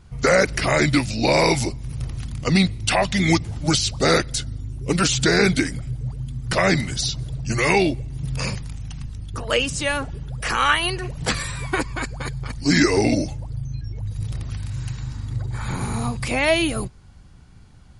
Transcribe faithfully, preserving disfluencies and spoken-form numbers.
That kind of love? I mean, talking with respect, understanding, kindness, you know? Glacia? Kind? Leo. Okay, okay.